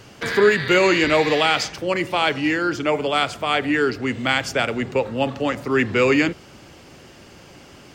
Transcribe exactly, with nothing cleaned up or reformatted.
Three billion dollars over the last twenty-five years, and over the last five years, we've matched that, and we put one point three billion dollars.